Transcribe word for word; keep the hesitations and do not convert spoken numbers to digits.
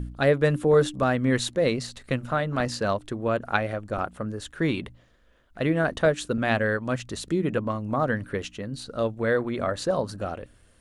I have been forced by mere space to confine myself to what I have got from this creed. I do not touch the matter much disputed among modern Christians of where we ourselves got it.